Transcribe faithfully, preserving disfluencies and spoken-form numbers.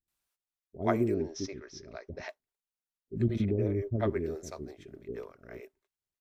Why are you doing it in secrecy like that? The bitch you know you're probably doing something you shouldn't be doing, right?